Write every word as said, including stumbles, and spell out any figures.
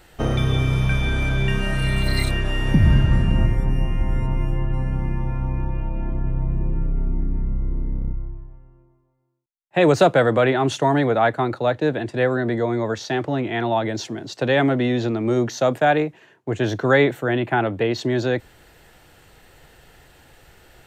Hey, what's up everybody? I'm Stormy with Icon Collective, and today we're going to be going over sampling analog instruments. Today I'm going to be using the Moog Sub-Phatty, which is great for any kind of bass music.